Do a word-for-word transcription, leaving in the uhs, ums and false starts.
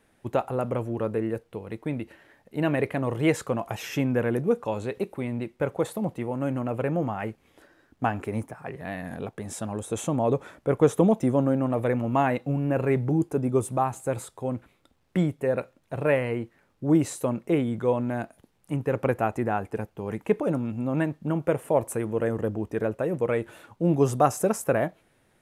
alla bravura degli attori. Quindi in America non riescono a scindere le due cose e quindi per questo motivo noi non avremo mai, ma anche in Italia eh, la pensano allo stesso modo, per questo motivo noi non avremo mai un reboot di Ghostbusters con Peter, Ray, Winston e Egon interpretati da altri attori, che poi non, non, è, non per forza io vorrei un reboot, in realtà io vorrei un Ghostbusters tre